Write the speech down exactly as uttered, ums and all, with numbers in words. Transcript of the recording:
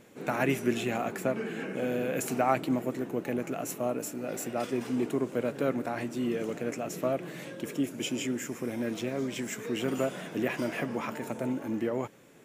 تعريف بالجهة أكثر، استدعاء كما قلت لك وكالة الأسفار، استدعاء لي تور اوبيراتور متعهدي وكالة الأسفار كيف كيف باش يجيو يشوفوا لهنا الجهة ويجيو يشوفوا جربة اللي احنا نحبوا حقيقة نبيعوها.